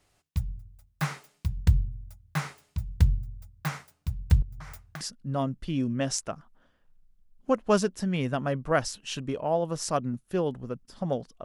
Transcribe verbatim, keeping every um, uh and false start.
Non piu mesta. What was it to me that my breast should be all of a sudden filled with a tumult